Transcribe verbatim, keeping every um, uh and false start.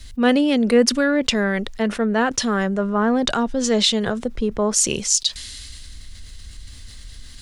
Money and goods were returned, and from that time the violent opposition of the people ceased.